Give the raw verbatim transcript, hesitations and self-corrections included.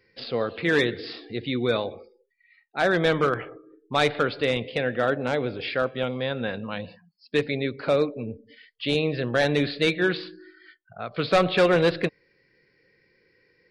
or periods, if you will. I remember my first day in kindergarten. I was a sharp young man then. My spiffy new coat and jeans and brand new sneakers. Uh, for some children, this can